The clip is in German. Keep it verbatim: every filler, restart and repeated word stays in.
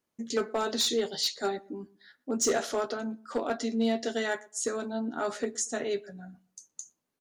globale Schwierigkeiten und sie erfordern koordinierte Reaktionen auf höchster Ebene.